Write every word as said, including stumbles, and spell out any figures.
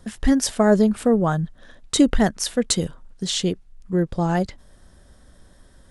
Fivepence farthing for one, twopence for two, the sheep replied.